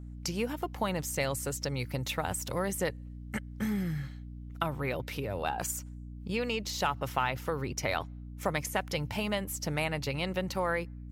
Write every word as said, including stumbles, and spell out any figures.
Do you have a point of sale system you can trust, or is it a real P O S? You need Shopify for retail. From accepting payments to managing inventory,